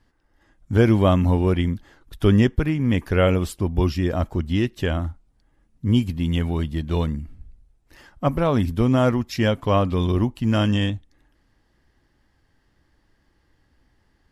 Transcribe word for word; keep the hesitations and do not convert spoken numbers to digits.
Veru vám hovorím, kto nepríjme kráľovstvo Božie ako dieťa, nikdy nevojde doň. A bral ich do náručia, kládol ruky na ne